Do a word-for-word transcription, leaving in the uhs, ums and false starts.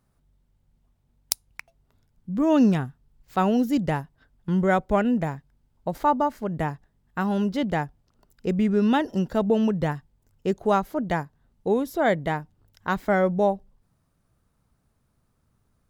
Bronya, Fahunzi da, Mbrapon da, Ofabafo da, Ahomgye da, Ebibiman Nkabomu da, Ekuafo da, Owusor da, Afarebo.